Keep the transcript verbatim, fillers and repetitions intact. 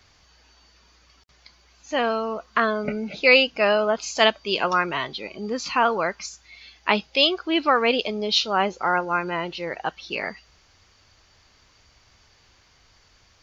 So um, here you go. Let's set up the alarm manager. And this is how it works. I think we've already initialized our alarm manager up here.